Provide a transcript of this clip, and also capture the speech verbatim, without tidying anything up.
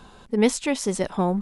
The mistress is at home.